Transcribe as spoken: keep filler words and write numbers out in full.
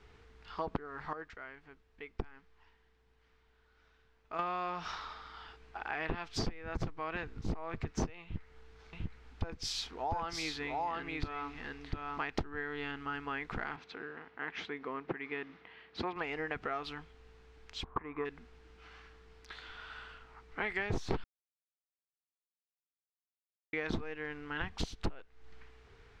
help your hard drive a big time. Uh, I'd have to say that's about it. That's all I could say. That's all that's I'm using. All and, I'm using, uh, and uh, my Terraria and my Minecraft are actually going pretty good. So is my internet browser. It's pretty good. Alright, guys. See you guys later in my next tut.